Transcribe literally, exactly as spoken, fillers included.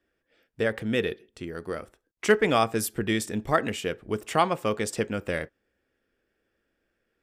They are committed to your growth. Tripping Off is produced in partnership with Trauma Focused Hypnotherapy.